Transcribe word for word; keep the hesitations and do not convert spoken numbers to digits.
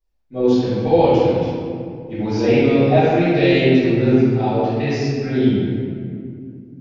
Most important, he was able every day to live out his dream.